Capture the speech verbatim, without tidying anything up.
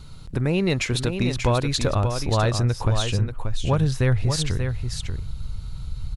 The main interest of these bodies to us lies in the question, what is their history?